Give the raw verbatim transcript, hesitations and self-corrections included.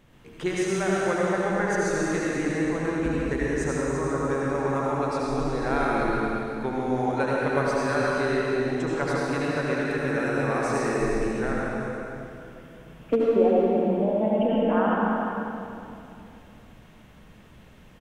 ¿Qué es la, ¿Cuál es la conversación que tienen con el Ministerio de Salud con respecto a una población vulnerable, como la discapacidad, que en muchos casos tienen también enfermedades de base migrante? Sí, sí,